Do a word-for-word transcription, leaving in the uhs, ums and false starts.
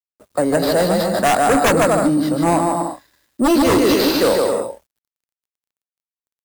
がいらっしゃいましたら、ルカの福音書のにじゅういっ章